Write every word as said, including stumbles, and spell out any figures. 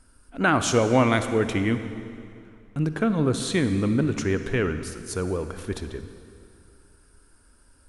Now, sir, one last word to you." And the colonel assumed the military appearance that so well befitted him.